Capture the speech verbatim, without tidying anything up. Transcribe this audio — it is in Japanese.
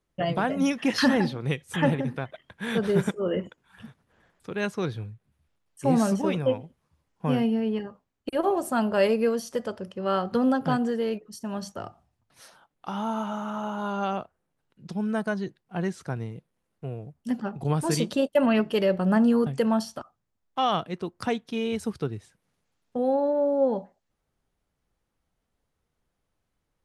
ないみたいな。万人受けはしないでしょうね、そんなやり方。そうです、そうです。それはそうでしょうね。え、すそうなんですよ。え、ごいな。いやはい。いやいや。岩尾さんが営業してた時は、どんなはい。感じで営業してました？あー、どんな感じ、あれですかね。もう、なんか、もしごますり。聞いてもよければ何を売っはい。てました？あー、えっと、会計ソフトです。おー、